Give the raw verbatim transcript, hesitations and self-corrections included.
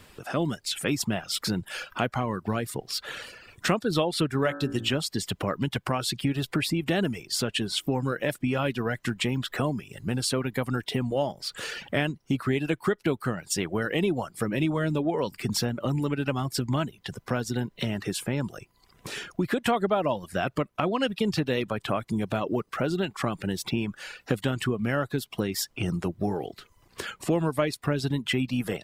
with helmets, face masks, and high-powered rifles. Trump has also directed the Justice Department to prosecute his perceived enemies, such as former F B I Director James Comey and Minnesota Governor Tim Walz. And he created a cryptocurrency where anyone from anywhere in the world can send unlimited amounts of money to the president and his family. We could talk about all of that, but I want to begin today by talking about what President Trump and his team have done to America's place in the world. Former Vice President J D. Vance